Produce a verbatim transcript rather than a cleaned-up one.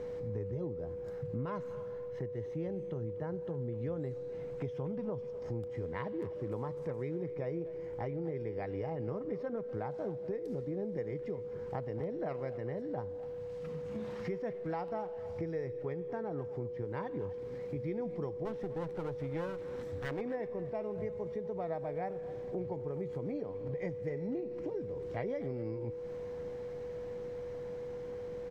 de deuda, más setecientos y tantos millones que son de los funcionarios, y lo más terrible es que ahí hay una ilegalidad enorme. Esa no es plata de ustedes, no tienen derecho a tenerla, a retenerla. Si esa es plata que le descuentan a los funcionarios y tiene un propósito esto, pero si yo, a mí me descontaron diez por ciento para pagar un compromiso mío, es de mi sueldo, ahí hay un